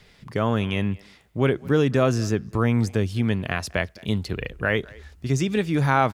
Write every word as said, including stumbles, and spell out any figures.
going. And what it really does is it brings the human aspect into it, right? Because even if you have